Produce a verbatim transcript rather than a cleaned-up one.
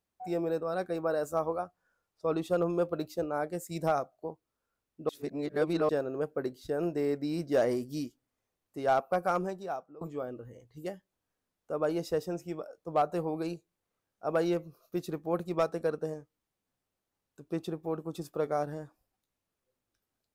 है मेरे द्वारा, कई बार ऐसा होगा सॉल्यूशन में प्रेडिक्शन ना आके सीधा आपको चैनल में प्रेडिक्शन दे दी जाएगी। तो ये आपका काम है कि आप लोग ज्वाइन रहें, ठीक है। तब आइए सेशंस की तो बातें हो गई, अब आइए पिच रिपोर्ट की बातें करते हैं। तो पिच रिपोर्ट कुछ इस प्रकार है।